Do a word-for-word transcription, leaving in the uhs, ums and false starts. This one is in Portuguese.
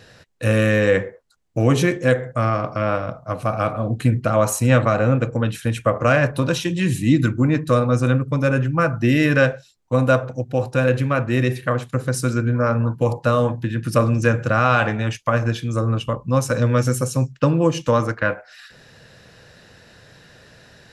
É, hoje é a, a, a, va- a- o quintal assim, a varanda, como é de frente para a praia, é toda cheia de vidro, bonitona, mas eu lembro quando era de madeira, quando a- o portão era de madeira e ficavam os professores ali na- no portão pedindo para os alunos entrarem, né, os pais deixando os alunos fora. Nossa, é uma sensação tão gostosa, cara.